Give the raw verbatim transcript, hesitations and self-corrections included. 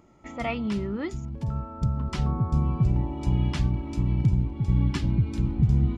that I use.